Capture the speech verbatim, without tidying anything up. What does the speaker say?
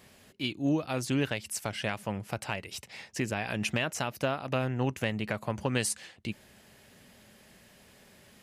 E U-Asylrechtsverschärfung verteidigt. Sie sei ein schmerzhafter, aber notwendiger Kompromiss. Die